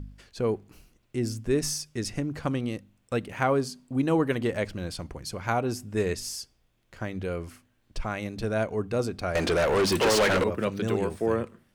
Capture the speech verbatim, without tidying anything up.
So is this, is him coming in, like how is, we know we're going to get X-Men at some point. So how does this kind of tie into that, or does it tie into that? Or is it just or like kind open up the door for it?